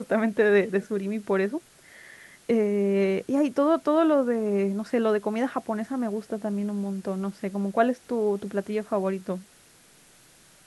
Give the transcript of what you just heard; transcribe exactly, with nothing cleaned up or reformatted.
justamente de, de surimi por eso. Eh, y ahí todo, todo lo de, no sé, lo de comida japonesa me gusta también un montón, no sé, como cuál es tu, tu platillo favorito.